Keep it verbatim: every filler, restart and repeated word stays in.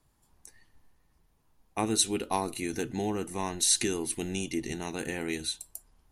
Others would argue that more advanced skills were needed in other areas.